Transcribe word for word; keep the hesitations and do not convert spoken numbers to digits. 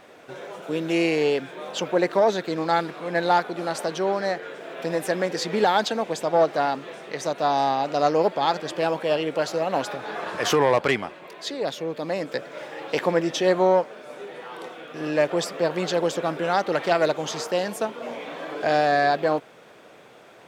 Quindi sono quelle cose che in un anno, nell'arco di una stagione tendenzialmente si bilanciano, questa volta è stata dalla loro parte, speriamo che arrivi presto dalla nostra. È solo la prima? Sì, assolutamente. E come dicevo, il, questo, per vincere questo campionato la chiave è la consistenza. Eh, abbiamo